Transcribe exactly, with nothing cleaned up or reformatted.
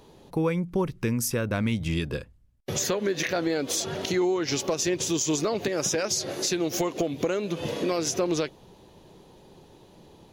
com a importância da medida. São medicamentos que hoje os pacientes do SUS não têm acesso, se não for comprando, e nós estamos aqui.